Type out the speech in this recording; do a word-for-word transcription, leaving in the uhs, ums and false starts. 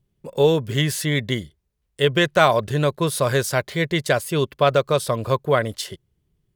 ଓ.ଭି.ସି.ଡି. ଏବେ ତା' ଅଧୀନକୁ ଶହେ ଷାଠିଏଟି ଚାଷୀ ଉତ୍ପାଦକ ସଂଘକୁ ଆଣିଛି ।